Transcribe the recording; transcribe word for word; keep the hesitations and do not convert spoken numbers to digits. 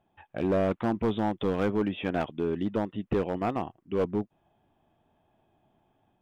La composante révolutionnaire de l'identité romane doit beaucoup